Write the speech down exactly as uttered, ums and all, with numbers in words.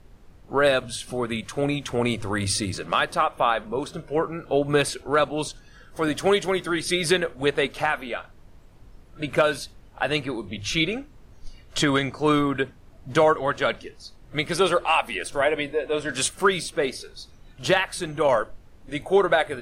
Rebs for the twenty twenty-three season. My top five most important Ole Miss Rebels for the twenty twenty-three season, with a caveat, because I think it would be cheating to include Dart or Judkins. I mean, because those are obvious, right? I mean, th- those are just free spaces. Jackson Dart, the quarterback of the